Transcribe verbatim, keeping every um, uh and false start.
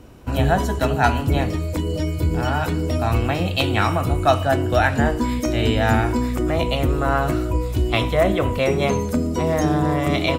Nha, hết sức cẩn thận nha. Đó. Còn mấy em nhỏ mà có coi kênh của anh á thì uh, mấy em uh, hạn chế dùng keo nha. Mấy uh, em